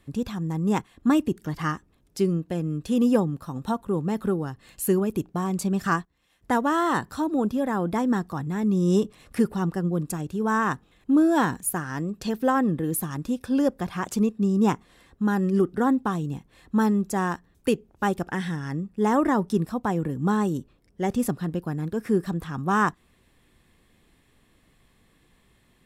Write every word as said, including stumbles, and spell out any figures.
ที่ทำนั้นเนี่ยไม่ติดกระทะจึงเป็นที่นิยมของพ่อครัวแม่ครัวซื้อไว้ติดบ้านใช่ไหมคะแต่ว่าข้อมูลที่เราได้มาก่อนหน้านี้คือความกังวลใจที่ว่าเมื่อสารเทฟลอนหรือสารที่เคลือบกระทะชนิดนี้เนี่ยมันหลุดร่อนไปเนี่ยมันจะติดไปกับอาหารแล้วเรากินเข้าไปหรือไม่และที่สำคัญไปกว่านั้นก็คือคำถามว่า